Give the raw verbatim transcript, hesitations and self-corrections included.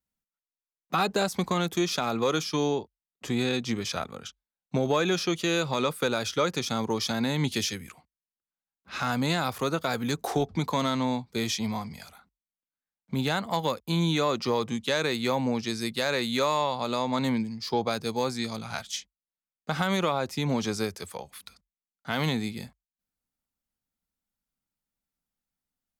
بعد دست میکنه توی شلوارش و توی جیب شلوارش. موبایلشو که حالا فلش لایتش هم روشنه میکشه بیرون. همه افراد قبیله کپ میکنن و بهش ایمان میارن. میگن آقا این یا جادوگره یا معجزه‌گره یا حالا ما نمیدونیم شعبده بازی، حالا هرچی. به همین راحتی معجزه اتفاق افتاد. همینه دیگه.